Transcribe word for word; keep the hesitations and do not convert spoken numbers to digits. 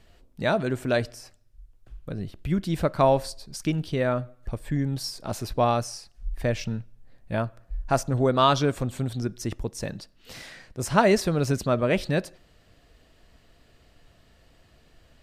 Ja, weil du vielleicht, weiß nicht, Beauty verkaufst, Skincare, Parfüms, Accessoires, Fashion, ja, hast eine hohe Marge von fünfundsiebzig Prozent. Das heißt, wenn man das jetzt mal berechnet,